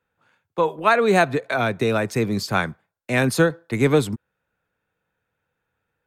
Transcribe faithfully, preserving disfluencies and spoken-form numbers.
But why do we have uh, daylight savings time? Answer, to give us